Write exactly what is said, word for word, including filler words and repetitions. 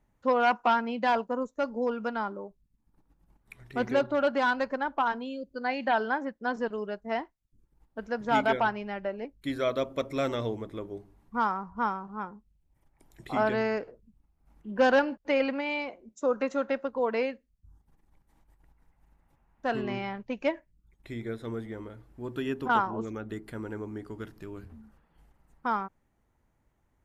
थोड़ा पानी डालकर उसका घोल बना लो। ठीक है। मतलब थोड़ा ध्यान रखना, पानी उतना ही डालना जितना जरूरत है, मतलब ठीक ज्यादा है, पानी ना डले। कि ज्यादा पतला ना हो मतलब वो। हाँ हाँ हाँ। ठीक और है। गरम तेल में छोटे छोटे पकोड़े तलने हम्म। हैं, ठीक है। ठीक है, समझ गया मैं। वो तो ये तो कर हाँ लूंगा उस मैं, देखा है मैंने मम्मी को करते हुए। हाँ